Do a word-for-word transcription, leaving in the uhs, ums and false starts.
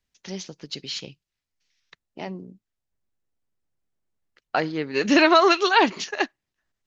Stres atıcı bir şey. Yani ay yemin ederim alırlardı.